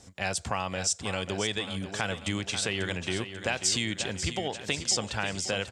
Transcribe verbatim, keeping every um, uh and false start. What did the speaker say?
as promised, you know, the way that you kind of do what you say you're going to do, that's huge. And people think sometimes that if